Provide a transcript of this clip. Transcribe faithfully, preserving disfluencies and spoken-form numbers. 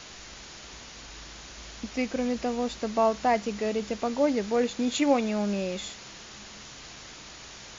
ты кроме того что болтать и говорить о погоде больше ничего не умеешь